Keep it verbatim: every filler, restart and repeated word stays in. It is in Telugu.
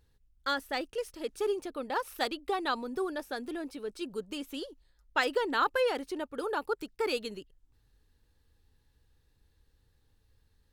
ఆ సైక్లిస్ట్ హెచ్చరించకుండా సరిగ్గా నా ముందు ఉన్న సందులోంచి వచ్చి గుద్దేసి, పైగా నాపై అరిచినప్పుడు నాకు తిక్క రేగింది.